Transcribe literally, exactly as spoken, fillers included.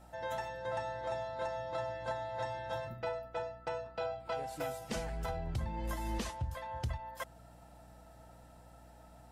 Guess who's back?